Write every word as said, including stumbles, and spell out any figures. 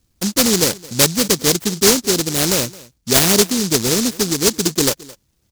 கம்பெனியில பட்ஜெட்டை குறைச்சுக்கிட்டே போறதுனால யாருக்கும் இங்க வேலை செய்யவே பிடிக்கல.